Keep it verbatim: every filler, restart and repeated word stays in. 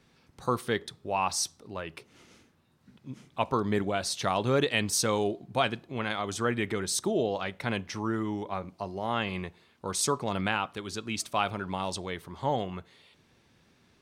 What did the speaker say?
perfect WASP, like upper Midwest childhood. And so by the when I was ready to go to school, I kind of drew a, a line or a circle on a map that was at least five hundred miles away from home.